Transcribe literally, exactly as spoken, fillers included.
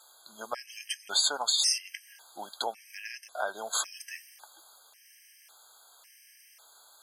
Ignoman fut le seul en Sicile où il tombe à Leonforte.